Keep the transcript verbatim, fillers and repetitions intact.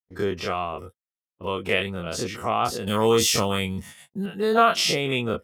good job about getting the message across, and they're always showing, they're not shaming the